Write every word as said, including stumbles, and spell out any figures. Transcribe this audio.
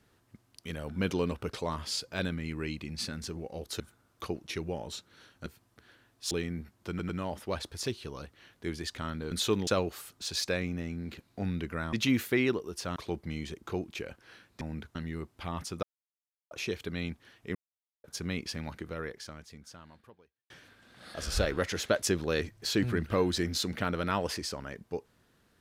you know, middle and upper class enemy reading sense of what alternative culture was. Of, in the, the Northwest particularly, there was this kind of self-sustaining underground. Did you feel at the time club music culture, and you were part of that shift? I mean, it, to me, it seemed like a very exciting time. I'm probably, as I say, retrospectively superimposing some kind of analysis on it, but